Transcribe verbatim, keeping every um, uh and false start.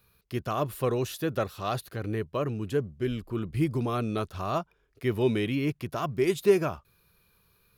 کتاب فروش سے درخواست کرنے پر مجھے بالکل بھی گمان نہ تھا کہ وہ میری ایک کتاب بیچ دے گا۔